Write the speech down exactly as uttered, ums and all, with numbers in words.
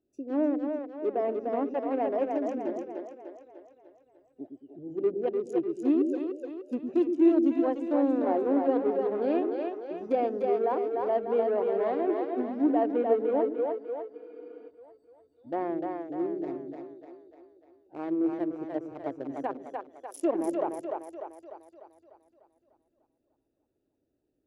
Et bien, évidemment, ça prend la lettre. Vous voulez dire que ces petits qui triturent du poisson à longueur de journée viennent de là, laver leurs mains, ou vous lavez le dos. Ben, ah, mais ça ne se passe pas comme ça. Sûrement pas.